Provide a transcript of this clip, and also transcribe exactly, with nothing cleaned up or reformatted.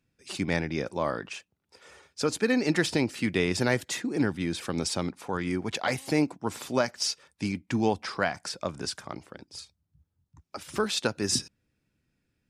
humanity at large. So it's been an interesting few days, and I have two interviews from the summit for you, which I think reflects the dual tracks of this conference. First up is